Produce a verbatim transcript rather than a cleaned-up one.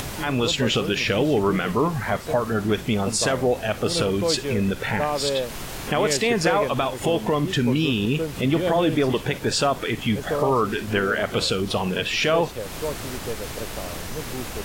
And listeners of the show will remember have partnered with me on several episodes in the past. Now, what stands out about Fulcrum to me, and you'll probably be able to pick this up if you've heard their episodes on this show,